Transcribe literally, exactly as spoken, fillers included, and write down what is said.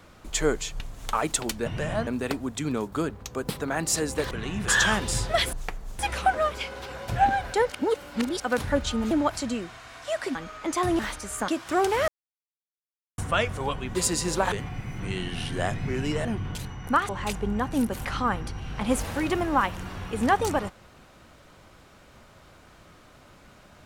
Church. I told them that it would do no good, but the man says that believe is chance. Master Conrad! Don't need of approaching them and what to do. You can and telling your master's son get thrown out. Fight for what we. This is his last. Is that really that? Master has been nothing but kind, and his freedom in life is nothing but a.